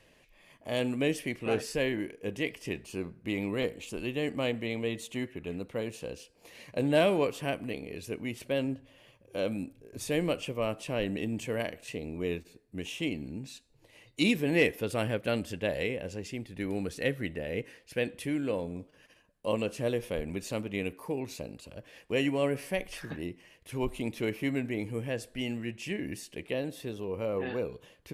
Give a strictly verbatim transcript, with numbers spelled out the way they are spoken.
And most people right. are so addicted to being rich that they don't mind being made stupid in the process. And now what's happening is that we spend um, so much of our time interacting with machines, even if, as I have done today, as I seem to do almost every day, spent too long on a telephone with somebody in a call center, where you are effectively talking to a human being who has been reduced against his or her yeah. will to